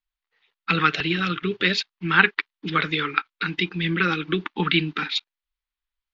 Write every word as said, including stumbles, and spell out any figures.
El bateria del grup és Mark Guardiola, antic membre del grup Obrint Pas.